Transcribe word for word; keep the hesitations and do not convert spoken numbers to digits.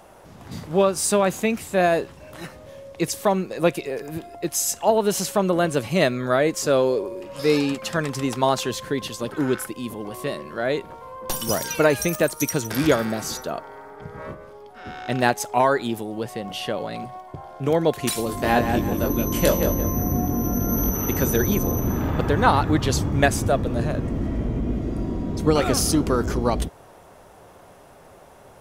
Well, so I think that it's from, like, it's, all of this is from the lens of him, right? So they turn into these monstrous creatures like, ooh, it's the evil within, right? Right. But I think that's because we are messed up. And that's our evil within showing. Normal people as bad people that we kill. Because they're evil. But they're not, we're just messed up in the head. So we're like a super corrupt